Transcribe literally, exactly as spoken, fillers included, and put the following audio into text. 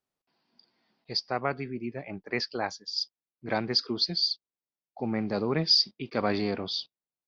Estaba dividida en tres clases: Grandes Cruces, Comendadores y Caballeros.